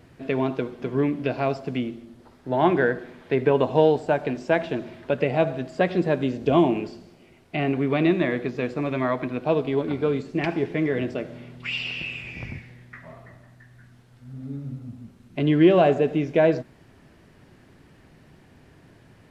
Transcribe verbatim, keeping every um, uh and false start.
If they want the, the room, the house to be longer, they build a whole second section. But they have the sections have these domes, and we went in there because there's some of them are open to the public. You you go, you snap your finger, and it's like, whoosh. And you realize that these guys